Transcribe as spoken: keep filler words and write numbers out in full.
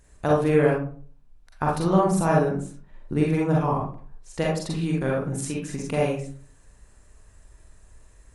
Elvira, after long silence, leaving the harp, steps to Hugo and seeks his gaze.